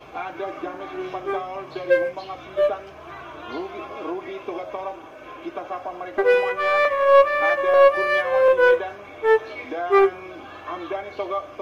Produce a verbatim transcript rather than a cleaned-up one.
Ada James Wimbanggaol dari Humbang Sembilan, Rudi, Rudi Tugatorok, kita sapa mereka semuanya. Ada Kurniawan di Medan dan Hamdani Toga